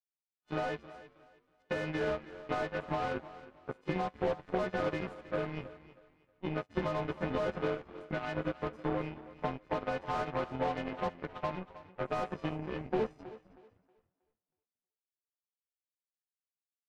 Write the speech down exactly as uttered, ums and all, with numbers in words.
Wenn der gleiche Fall das Thema Vorfreude liest, ähm, um das Thema noch ein bisschen läutere, ist mir eine Situation von vor drei Tagen heute Morgen in den Kopf gekommen. Da saß ich in, im Bus